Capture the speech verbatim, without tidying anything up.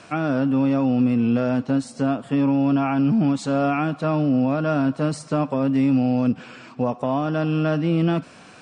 ميعاد يوم لا تستأخرون عنه ساعة ولا تستقدمون. وقال الذين